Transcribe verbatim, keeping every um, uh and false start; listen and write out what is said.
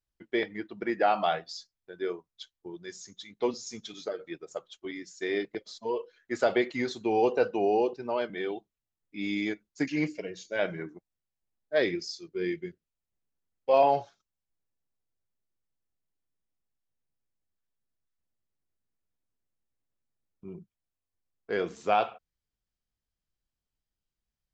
me permito brilhar mais, entendeu? Tipo, nesse sentido, em todos os sentidos da vida, sabe? Tipo, e ser que eu sou, e saber que isso do outro é do outro e não é meu. E seguir em frente, né, amigo? É isso, baby. Bom, hum, exato.